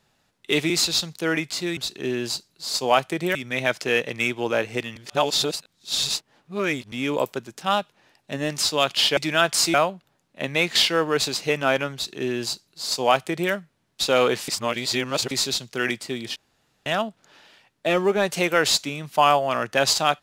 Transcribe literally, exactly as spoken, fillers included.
If E System thirty-two is selected here, you may have to enable that hidden view up at the top and then select Show. Do not see Show, and make sure where it says Hidden Items is selected here. So if it's not easy, E System thirty-two, you should now. And we're going to take our Steam file on our desktop